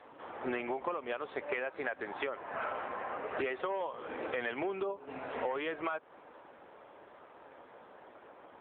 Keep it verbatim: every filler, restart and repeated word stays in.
ningún colombiano se queda sin atención. Y eso en el mundo hoy es más